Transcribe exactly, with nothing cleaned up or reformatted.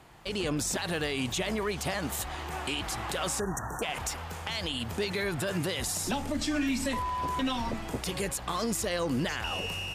Stadium Saturday, January tenth. It doesn't get any bigger than this. Opportunity said, no. Tickets on sale now.